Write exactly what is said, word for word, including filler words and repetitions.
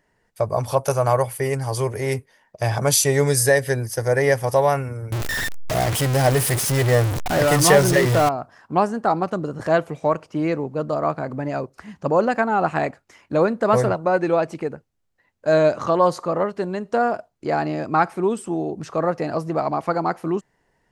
فابقى مخطط انا هروح فين، هزور ايه، آه، همشي يومي ازاي في السفرية. فطبعا اكيد هلف كتير يعني. ايوه، اكيد انا شايف ملاحظ ان زي. انت ملاحظ ان انت عامه بتتخيل في الحوار كتير، وبجد ارائك عجباني قوي. طب اقول لك انا على حاجه. لو انت مثلا قول. بقى دلوقتي كده، آه خلاص قررت ان انت يعني معاك فلوس، ومش قررت يعني، قصدي بقى مع فجاه معاك فلوس